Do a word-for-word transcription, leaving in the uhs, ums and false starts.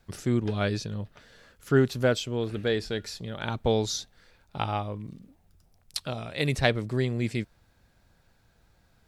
food wise, you know, fruits, vegetables, the basics, you know, apples, um, uh, any type of green leafy